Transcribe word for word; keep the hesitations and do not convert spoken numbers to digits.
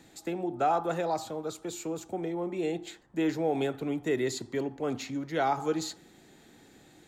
tem mudado a relação das pessoas com o meio ambiente, desde um aumento no interesse pelo plantio de árvores.